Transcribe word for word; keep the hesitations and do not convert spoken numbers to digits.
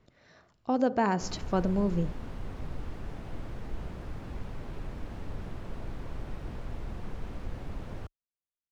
All the best for the movie.